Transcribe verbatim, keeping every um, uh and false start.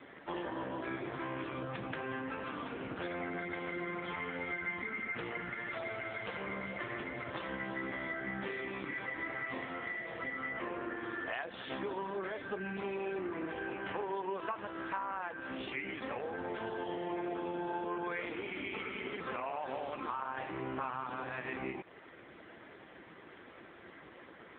As sure as the moon pulls on the tide, she's always on my side.